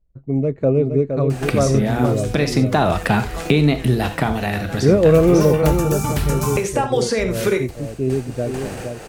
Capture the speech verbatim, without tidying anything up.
Se ha presentado acá en la Cámara de Representantes. Estamos en Free.